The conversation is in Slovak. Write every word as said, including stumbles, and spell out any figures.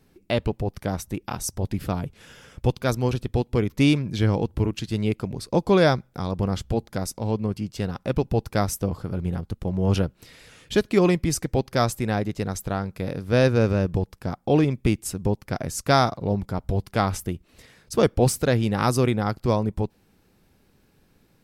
Apple Podcasty a Spotify. Podcast môžete podporiť tým, že ho odporúčite niekomu z okolia, alebo náš podcast ohodnotíte na Apple Podcastoch, veľmi nám to pomôže. Všetky olympijské podcasty nájdete na stránke w w w bodka olympic bodka es ka lomka podcasty. Svoje postrehy, názory na aktuálny podcast